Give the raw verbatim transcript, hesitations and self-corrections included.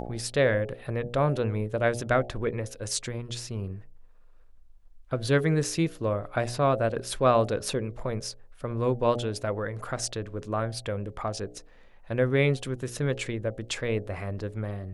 We stared, and it dawned on me that I was about to witness a strange scene. Observing the seafloor, I saw that it swelled at certain points from low bulges that were encrusted with limestone deposits and arranged with a symmetry that betrayed the hand of man.